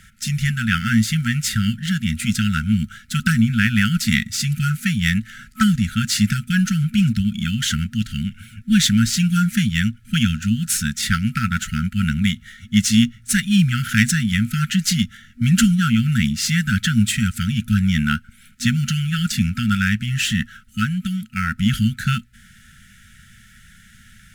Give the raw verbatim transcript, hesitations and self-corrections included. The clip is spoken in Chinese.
今天的两岸新闻桥热点聚焦栏目，就带您来了解新冠肺炎到底和其他冠状病毒有什么不同，为什么新冠肺炎会有如此强大的传播能力，以及在疫苗还在研发之际，民众要有哪些的正确防疫观念呢？节目中邀请到的来宾是环东耳鼻喉科